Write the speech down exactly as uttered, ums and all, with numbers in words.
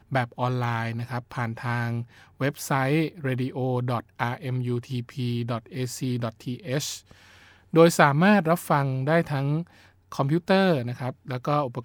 แบบออนไลน์นะครับผ่านทางเว็บไซต์ เรดิโอ ดอท อาร์ เอ็ม ยู ที พี ดอท เอ ซี ดอท ที เอช โดยสามารถรับฟังได้ทั้งคอมพิวเตอร์นะครับแล้วก็อุป